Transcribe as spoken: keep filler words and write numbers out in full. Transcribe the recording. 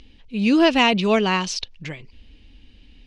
You have had your last drink.